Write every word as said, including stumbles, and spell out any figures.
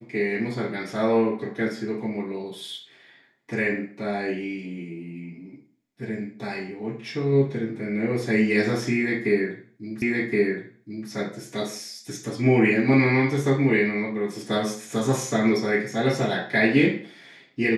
que hemos alcanzado, creo que han sido como los treinta y treinta y ocho, treinta y nueve, o sea, y es así de que, sí, de que, o sea, te estás, te estás muriendo, bueno, no te estás muriendo, ¿no? Pero te estás, te estás asustando, o sea, de que sales a la calle y el